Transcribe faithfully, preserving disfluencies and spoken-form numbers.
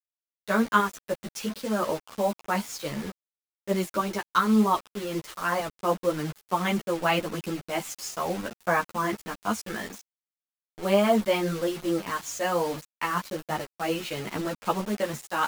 don't ask the particular or core question that is going to unlock the entire problem and find the way that we can best solve it for our clients and our customers, we're then leaving ourselves out of that equation, and we're probably going to start